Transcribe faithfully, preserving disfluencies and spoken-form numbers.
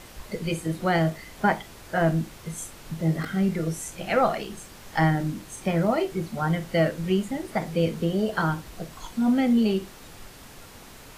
this as well, but um, the high dose steroids. Um, steroids is one of the reasons that they, they are commonly